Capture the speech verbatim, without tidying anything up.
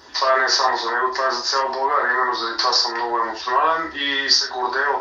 Това не е само за него, това е за цял България. Именно заради това съм много емоционален и се гордея